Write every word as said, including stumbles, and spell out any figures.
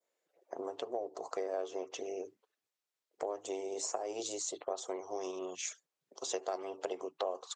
É muito bom, porque a gente pode sair de situações ruins. Você tá num emprego tóxico,